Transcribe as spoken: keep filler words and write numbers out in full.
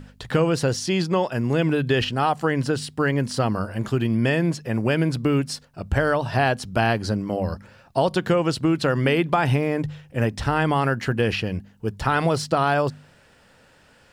Tecovas has seasonal and limited edition offerings this spring and summer, including men's and women's boots, apparel, hats, bags, and more. All Tecovas boots are made by hand in a time-honored tradition with timeless styles.